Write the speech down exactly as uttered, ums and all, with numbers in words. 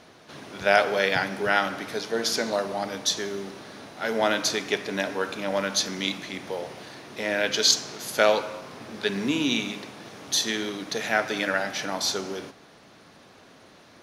that way on ground, because very similar, I wanted to, I wanted to get the networking, I wanted to meet people, and I just felt the need to, to have the interaction also with